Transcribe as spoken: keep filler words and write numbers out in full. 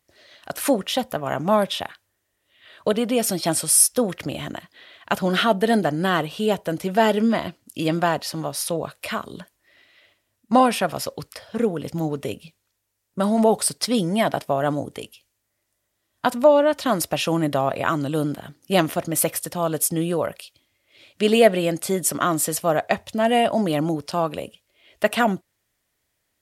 Att fortsätta vara Marcia. Och det är det som känns så stort med henne. Att hon hade den där närheten till värme i en värld som var så kall. Marcia var så otroligt modig. Men hon var också tvingad att vara modig. Att vara transperson idag är annorlunda jämfört med sextiotalets New York. Vi lever i en tid som anses vara öppnare och mer mottaglig. Där kamp